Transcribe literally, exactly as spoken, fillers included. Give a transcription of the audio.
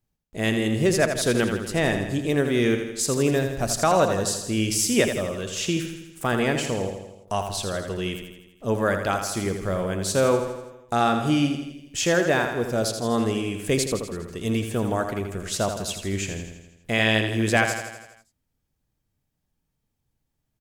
And in his episode number ten, he interviewed Selena Paskalidis, the C F O, the Chief Financial Officer, I believe, over at Dot Studio Pro. And so um, he shared that with us on the Facebook group, the Indie Film Marketing for Self-Distribution. And he was asked